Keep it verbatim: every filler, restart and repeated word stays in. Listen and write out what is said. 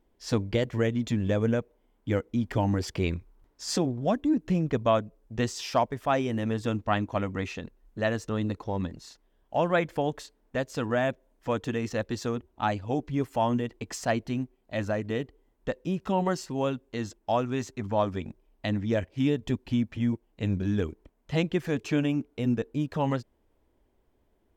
So get ready to level up your e-commerce game. So what do you think about this Shopify and Amazon Prime collaboration? Let us know in the comments. All right, folks, that's a wrap for today's episode. I hope you found it exciting as I did. The e-commerce world is always evolving, and we are here to keep you in the loop. Thank you for tuning in the e-commerce